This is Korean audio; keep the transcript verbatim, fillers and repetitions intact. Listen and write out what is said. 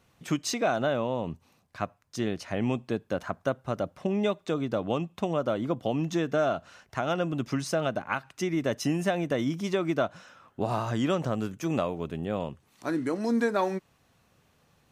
좋지가 않아요. 갑질, 잘못됐다, 답답하다, 폭력적이다, 원통하다, 이거 범죄다, 당하는 분들 불쌍하다, 악질이다, 진상이다, 이기적이다. 와, 이런 단어들 쭉 나오거든요. 아니, 명문대 나온